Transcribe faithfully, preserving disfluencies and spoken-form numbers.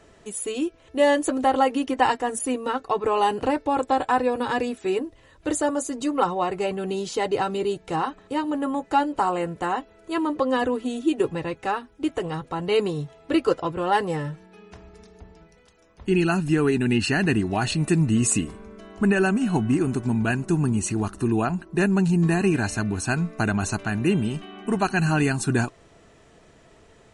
Dan sebentar lagi kita akan simak obrolan reporter Ariona Arifin bersama sejumlah warga Indonesia di Amerika yang menemukan talenta yang mempengaruhi hidup mereka di tengah pandemi. Berikut obrolannya. Inilah V O A Indonesia dari Washington D C. Mendalami hobi untuk membantu mengisi waktu luang dan menghindari rasa bosan pada masa pandemi merupakan hal yang sudah